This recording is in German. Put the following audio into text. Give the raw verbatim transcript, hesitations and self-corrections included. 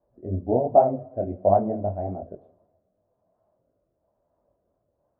in Burbank, Kalifornien beheimatet.